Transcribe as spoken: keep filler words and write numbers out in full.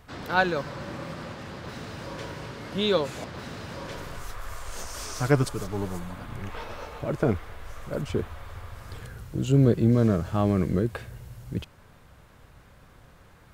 Άλλο. Δύο. Საკადაწყვეტა ბოლო-ბოლო მაგარი. Ართან. კარჩე. უზუმე იმანა ჰამანუ მეკ